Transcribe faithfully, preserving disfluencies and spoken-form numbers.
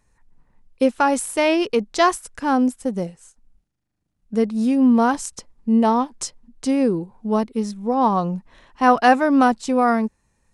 If I say it just comes to this, that you must not do what is wrong, however much you are